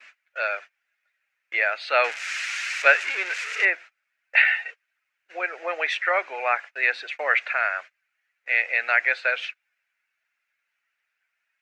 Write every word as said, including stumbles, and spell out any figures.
Uh, yeah. So, but you know, if when when we struggle like this as far as time, and, and I guess that's